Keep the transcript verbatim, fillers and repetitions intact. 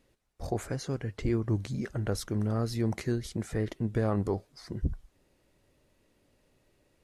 Professor der Theologie an das Gymnasium Kirchenfeld in Bern berufen.